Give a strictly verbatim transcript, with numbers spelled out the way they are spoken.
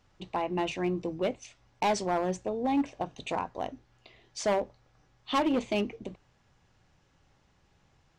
by measuring the width as well as the length of the droplet. So how do you think the